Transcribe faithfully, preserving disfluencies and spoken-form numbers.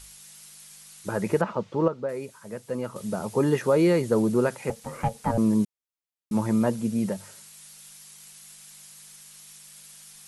بعد كده حطوا لك بقى ايه حاجات تانية، خ- بقى كل شويه يزودوا لك حته حته من مهمات جديده.